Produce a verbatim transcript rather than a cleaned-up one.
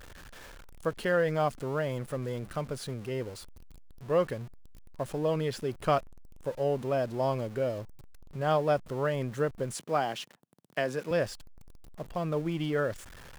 for carrying off the rain from the encompassing gables. Broken, or feloniously cut for old lead long ago, now let the rain drip and splash, as it list, upon the weedy earth.